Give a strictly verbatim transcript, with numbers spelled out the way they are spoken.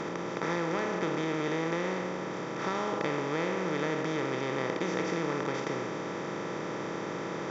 I want to be a millionaire. How and when will I be a millionaire? This is actually one question.